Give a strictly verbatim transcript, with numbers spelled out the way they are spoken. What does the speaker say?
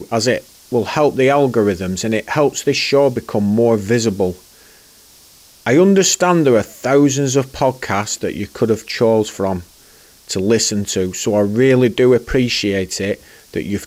as it will help the algorithms and it helps this show become more visible. I understand there are thousands of podcasts that you could have chose from to listen to, so I really do appreciate it that you've